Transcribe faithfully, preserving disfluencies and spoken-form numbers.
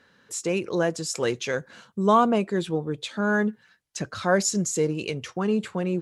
state legislature, lawmakers will return to Carson City in twenty twenty